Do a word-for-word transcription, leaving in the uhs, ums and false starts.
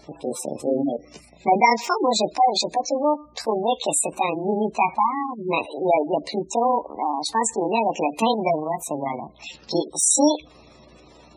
הכסף. Mais dans le fond, moi, j'ai pas, j'ai pas toujours trouvé que c'était un imitateur, mais il y a, il y a plutôt, euh, je pense qu'il est né avec le timbre de voix de ces gars-là. Puis si